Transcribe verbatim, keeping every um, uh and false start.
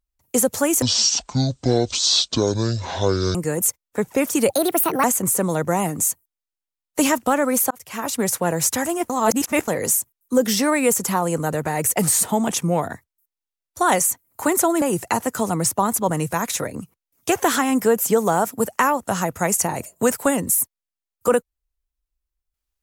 is a place to scoop up stunning high-end goods for fifty to eighty percent less than similar brands. They have buttery soft cashmere sweaters starting at Lodi Fiddlers, luxurious Italian leather bags, and so much more. Plus, Quince only safe, ethical, and responsible manufacturing. Get the high-end goods you'll love without the high price tag with Quince. Go to